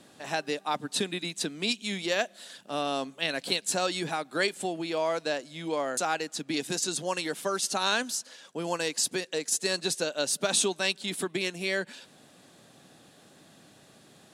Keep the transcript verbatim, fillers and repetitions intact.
had the opportunity to meet you yet, um, man, I can't tell you how grateful we are that you are excited to be. If this is one of your first times, we want to exp- extend just a, a special thank you for being here.